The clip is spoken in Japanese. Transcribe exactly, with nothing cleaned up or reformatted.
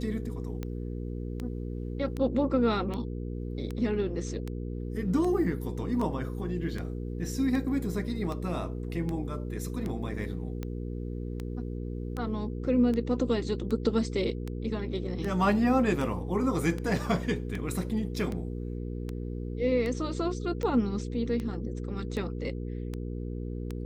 ているってこと？いや、僕があのやるんですよ。え、どういうこと？今お前ここにいるじゃん。で、数百メートル先にまた検問があって、そこにもお前がいるの？あの車でパトカーでちょっとぶっ飛ばしていかなきゃいけない。いや、間に合わねえだろ。俺の方が絶対早いって。俺先に行っちゃうもん。ええー、そう、そうするとあのスピード違反で捕まっちゃうんで。